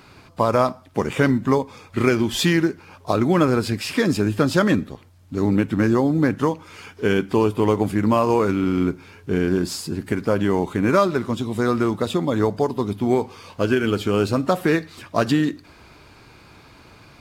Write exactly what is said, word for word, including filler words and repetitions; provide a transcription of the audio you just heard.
para, por ejemplo, reducir algunas de las exigencias de distanciamiento, de un metro y medio a un metro. Eh, todo esto lo ha confirmado el eh, secretario general del Consejo Federal de Educación, Mario Oporto, que estuvo ayer en la ciudad de Santa Fe. Allí